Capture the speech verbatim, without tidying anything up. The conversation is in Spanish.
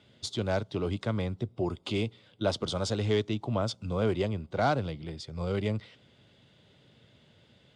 cuestionar teológicamente por qué las personas L G B T I Q más no deberían entrar en la iglesia, no deberían